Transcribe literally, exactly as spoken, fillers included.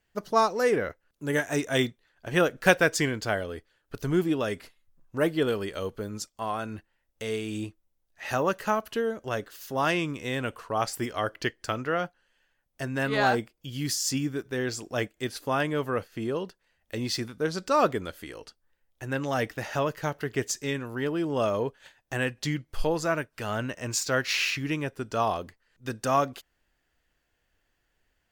the plot later. Like I, I, I feel like cut that scene entirely. But the movie like regularly opens on a helicopter like flying in across the Arctic tundra, and then yeah. like you see that there's like it's flying over a field, and you see that there's a dog in the field, and then like the helicopter gets in really low, and a dude pulls out a gun and starts shooting at the dog. The dog